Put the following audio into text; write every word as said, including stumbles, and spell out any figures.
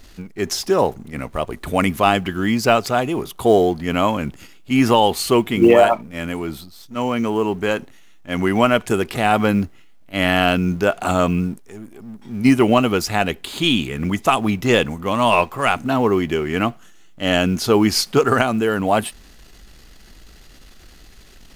it's still, you know, probably twenty-five degrees outside. It was cold, you know, and he's all soaking yeah. wet, and it was snowing a little bit. And we went up to the cabin, and um, neither one of us had a key, and we thought we did. And we're going, oh, crap, now what do we do, you know? And so we stood around there and watched